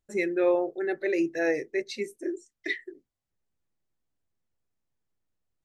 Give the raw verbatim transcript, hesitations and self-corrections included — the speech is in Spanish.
haciendo una peleita de, de chistes.